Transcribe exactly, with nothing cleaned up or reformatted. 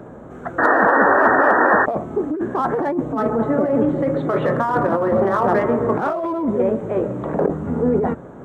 Flight two eighty-six for Chicago is now ready for gate eight.